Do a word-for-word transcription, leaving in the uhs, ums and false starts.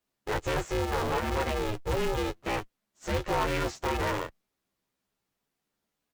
夏休みが終わるまでに公園に行って、スイカ割りをしたいな。